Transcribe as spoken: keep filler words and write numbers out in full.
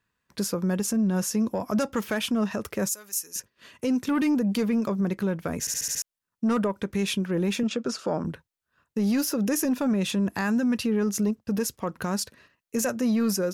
practice of medicine, nursing, or other professional healthcare services, including the giving of medical advice. No doctor-patient relationship is formed. The use of this information and the materials linked to this podcast is at the user's